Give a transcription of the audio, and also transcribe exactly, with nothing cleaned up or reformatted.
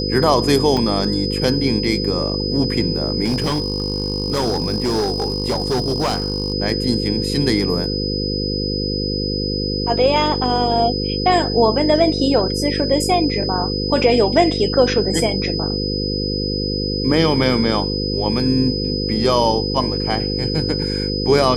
直到最后呢，你圈定这个物品的名称，那我们就角色互换来进行新的一轮。好的呀，呃，那我问的问题有字数的限制吗？或者有问题个数的限制吗？没有没有没有，我们比较放得开，不要